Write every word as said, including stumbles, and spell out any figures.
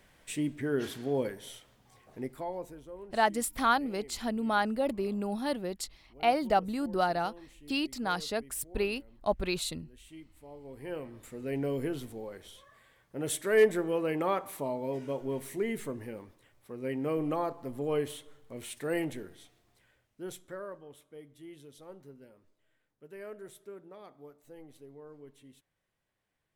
sheep hear his voice. Rajasthan ਵਿੱਚ ਹਨੂਮਾਨਗੜ੍ਹ ਦੇ ਨੌਹਰ ਵਿੱਚ ਐੱਲ ਡਬਲਿਊ ਦੁਆਰਾ ਕੀਟਨਾਸ਼ਕ spray operation. And a stranger will they not follow, but will flee from him, for they know not the voice of strangers. This parable spake Jesus unto them, but they understood not what things they were which he